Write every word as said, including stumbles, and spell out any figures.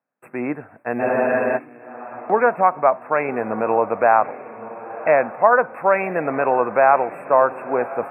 speed, and then we're going to talk about praying in the middle of the battle. And part of praying in the middle of the battle starts with the